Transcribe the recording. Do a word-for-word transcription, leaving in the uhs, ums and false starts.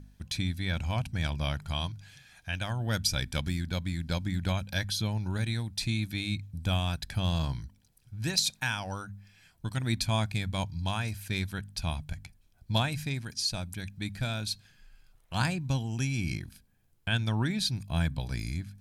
T V at hotmail dot com, and our website, w w w dot x zone radio t v dot com. This hour, we're going to be talking about my favorite topic, my favorite subject, because I believe, and the reason I believe